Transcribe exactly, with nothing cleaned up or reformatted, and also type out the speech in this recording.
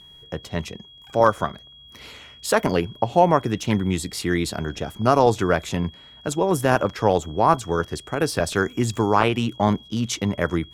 attention. Far from it. Secondly, a hallmark of the chamber music series under Jeff Nuttall's direction, as well as that of Charles Wadsworth, his predecessor, is variety on each and every